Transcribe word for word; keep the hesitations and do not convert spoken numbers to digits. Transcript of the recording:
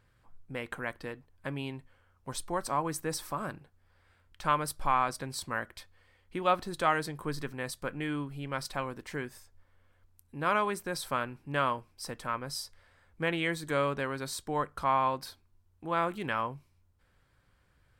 May corrected. I mean, were sports always this fun? Thomas paused and smirked. He loved his daughter's inquisitiveness, but knew he must tell her the truth. Not always this fun, no, said Thomas. Many years ago there was a sport called, well, you know.